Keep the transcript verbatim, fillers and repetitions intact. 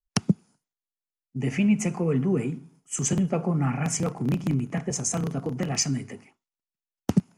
Definitzeko helduei zuzendutako narrazioa komikien bitartez azaldutakoa dela esan daiteke.